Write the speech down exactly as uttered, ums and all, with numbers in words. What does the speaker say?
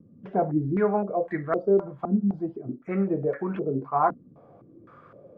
Stabilisierung auf dem Wasser befanden sich am Ende der unteren Tragfläche